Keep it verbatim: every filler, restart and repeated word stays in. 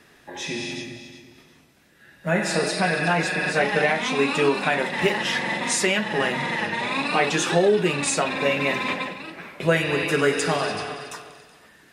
Right, so it's kind of nice because I could actually do a kind of pitch sampling by just holding something and playing with delay time.